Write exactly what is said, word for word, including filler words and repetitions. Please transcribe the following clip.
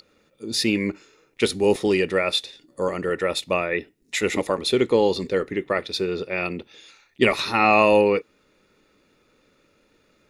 seem just woefully addressed or under-addressed by traditional pharmaceuticals and therapeutic practices, and, you know, how